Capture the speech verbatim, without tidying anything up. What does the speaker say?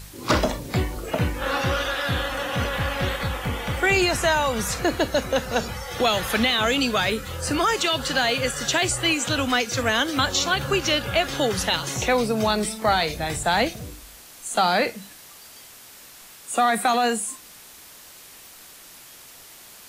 Free yourselves. Well, for now anyway. So my job today is to chase these little mates around, much like we did at Paul's house. Kills in one spray, they say. So, sorry fellas,